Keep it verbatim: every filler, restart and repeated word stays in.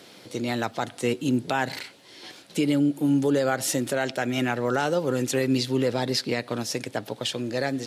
Tenía en la parte impar, tiene un, un bulevar central también arbolado, pero dentro de mis bulevares que ya conocen que tampoco son grandes.